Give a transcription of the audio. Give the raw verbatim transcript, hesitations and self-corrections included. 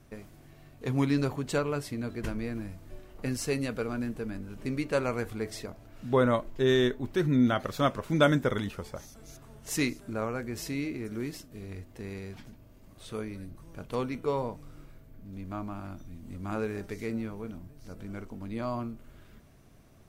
es muy lindo escucharla, sino que también eh, enseña permanentemente, te invita a la reflexión. Bueno, eh, usted es una persona profundamente religiosa. Sí, la verdad que sí, Luis. Este, soy católico. Mi mamá, mi madre de pequeño, bueno, la primera comunión,